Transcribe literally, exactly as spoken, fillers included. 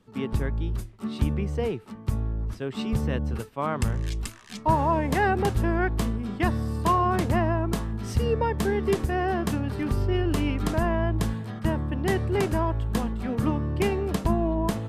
be a turkey, she'd be safe. So she said to the farmer, I am a turkey, yes I am. See my pretty feathers, you silly man. Definitely not what you're looking for.